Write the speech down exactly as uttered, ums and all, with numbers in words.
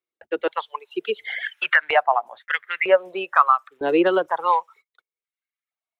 de tots els municipis i també a Palamós. Però podríem dir que a la primavera i la tardor